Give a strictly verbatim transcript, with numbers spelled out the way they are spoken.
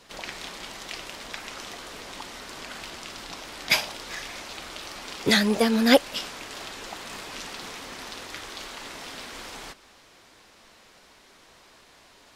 なんでもない。